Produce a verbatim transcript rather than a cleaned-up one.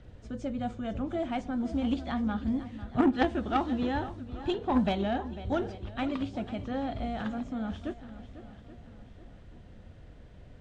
Es wird ja wieder früher dunkel, heißt, man muss mehr Licht anmachen. Und dafür brauchen wir Ping-Pong-Bälle und eine Lichterkette, äh, ansonsten nur noch Stift.